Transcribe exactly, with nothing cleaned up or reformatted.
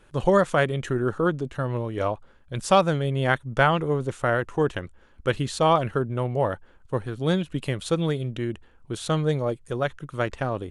The horrified intruder heard the terminal yell and saw the maniac bound over the fire toward him, but he saw and heard no more, for his limbs became suddenly endued with something like electric vitality.